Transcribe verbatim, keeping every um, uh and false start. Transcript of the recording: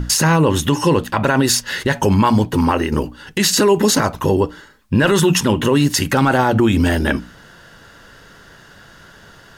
Sálo vzducholoď Abramis jako mamut malinu. I s celou posádkou, nerozlučnou trojicí kamarádů jménem